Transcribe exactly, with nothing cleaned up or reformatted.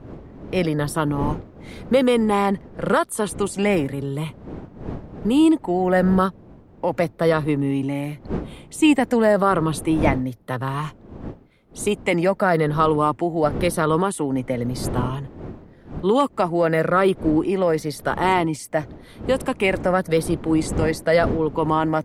Elina sanoo. Me mennään ratsastusleirille. Niin kuulemma, opettaja hymyilee. Siitä tulee varmasti jännittävää. Sitten jokainen haluaa puhua kesälomasuunnitelmistaan. Luokkahuone raikuu iloisista äänistä, jotka kertovat vesipuistoista ja ulkomaanmatkoista.